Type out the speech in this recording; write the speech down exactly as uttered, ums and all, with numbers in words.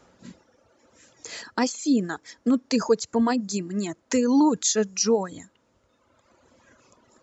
афина ну ты хоть помоги мне ты лучше джоя